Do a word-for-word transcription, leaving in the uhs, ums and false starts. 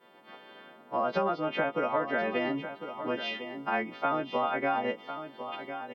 Well, I told myself to try to put a hard drive in, which I finally bought. I got it.